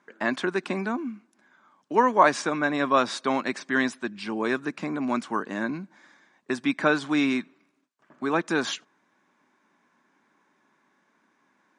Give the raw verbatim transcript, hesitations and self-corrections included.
enter the kingdom, or why so many of us don't experience the joy of the kingdom once we're in, is because we we like to